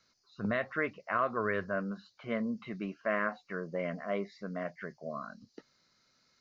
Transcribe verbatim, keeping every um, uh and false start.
Symmetric algorithms tend to be faster than asymmetric ones.